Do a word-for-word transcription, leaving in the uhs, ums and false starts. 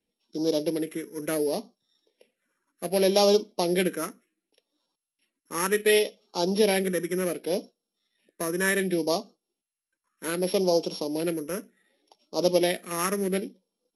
ഇന്ന് രണ്ട് മണിക്ക് ഉണ്ടാവുക. അപ്പോൾ എല്ലാവരും പങ്കെടുക്കുക. ആദ്യത്തെ അഞ്ച് റാങ്ക് ലഭിക്കുന്നവർക്ക് പതിനായിരം രൂപ ആമസോൺ വൗച്ചർ സമ്മാനമുണ്ട്. അതുപോലെ ആറ് മുതൽ